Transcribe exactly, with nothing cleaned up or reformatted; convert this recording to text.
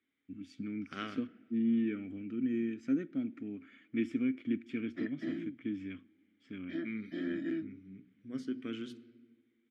ou sinon une petite Ah. sortie en randonnée, ça dépend pour mais c'est vrai que les petits restaurants, ça fait plaisir, c'est vrai. Mmh. Mmh. Moi, c'est pas juste